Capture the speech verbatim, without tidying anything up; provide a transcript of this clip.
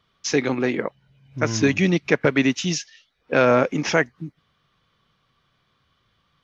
second layer. That's mm. the unique capabilities. Uh, in fact,